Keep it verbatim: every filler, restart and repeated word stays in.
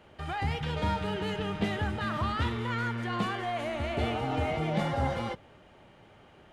Break another little bit of my heart now, darling.